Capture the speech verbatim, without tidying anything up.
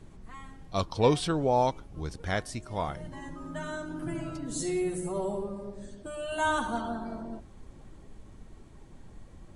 A Closer Walk with Patsy Cline. And I'm crazy for love.